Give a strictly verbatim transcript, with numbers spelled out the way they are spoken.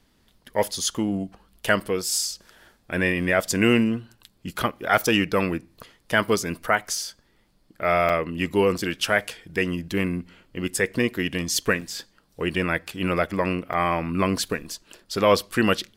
off to school, campus, and then in the afternoon, you come after you're done with campus and pracs, um, you go onto the track. Then you're doing maybe technique, or you're doing sprints, or you're doing like you know like long um long sprints. So that was pretty much